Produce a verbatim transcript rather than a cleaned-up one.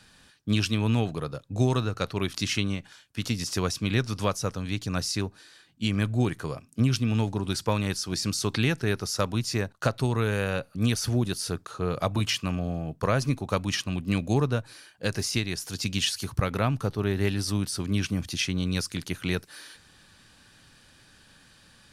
Нижнего Новгорода, города, который в течение пятидесяти восьми лет в двадцатом веке носил имя Горького. Нижнему Новгороду исполняется восемьсот лет, и это событие, которое не сводится к обычному празднику, к обычному дню города. Это серия стратегических программ, которые реализуются в Нижнем в течение нескольких лет.